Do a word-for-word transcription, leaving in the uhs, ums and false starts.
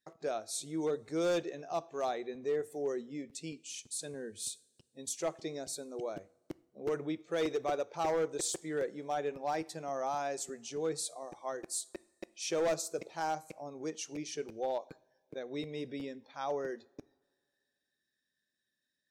instruct us. You are good and upright, and therefore you teach sinners, instructing us in the way. And Lord, we pray that by the power of the Spirit, you might enlighten our eyes, rejoice our hearts, show us the path on which we should walk, that we may be empowered